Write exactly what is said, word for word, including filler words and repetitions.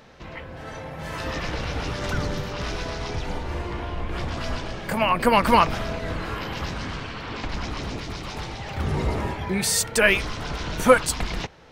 Come on, come on, come on. You stay put.